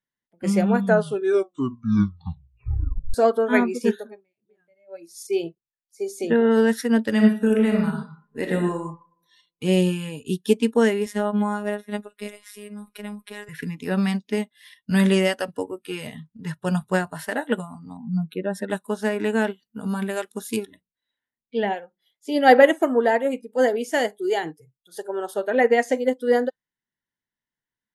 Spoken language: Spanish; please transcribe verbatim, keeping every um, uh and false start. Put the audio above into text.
Porque si vamos a Estados Unidos, es otro ah, requisito pero... que me enteré hoy. Sí, sí, sí. Pero de ese no tenemos problema. Pero, eh, ¿y qué tipo de visa vamos a ver al final? Porque si nos queremos quedar, definitivamente no es la idea tampoco que después nos pueda pasar algo. No, no quiero hacer las cosas ilegal, lo más legal posible. Claro. Sí, no, hay varios formularios y tipos de visa de estudiantes. Entonces, como nosotros la idea es seguir estudiando